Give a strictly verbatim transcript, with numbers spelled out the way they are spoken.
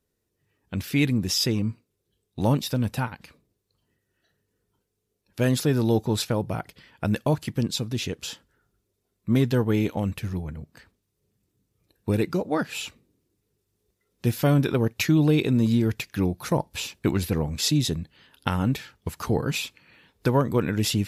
and fearing the same, launched an attack. Eventually the locals fell back, and the occupants of the ships made their way onto Roanoke, where it got worse. They found that they were too late in the year to grow crops. It was the wrong season, and, of course, they weren't going to receive